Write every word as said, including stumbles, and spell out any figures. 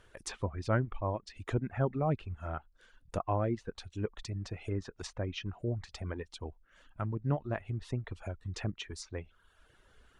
Yet, for his own part, he couldn't help liking her. The eyes that had looked into his at the station haunted him a little, and would not let him think of her contemptuously.